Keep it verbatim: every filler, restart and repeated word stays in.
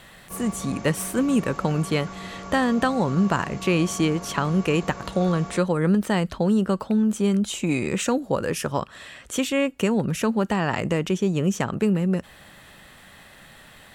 自己的私密的空间。但当我们把这些墙给打通了之后，人们在同一个空间去生活的时候，其实给我们生活带来的这些影响并没